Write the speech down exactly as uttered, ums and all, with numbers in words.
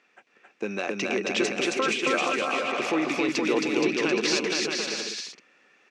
than that, than to that, get to just the first job, job before you begin to build any kind of system.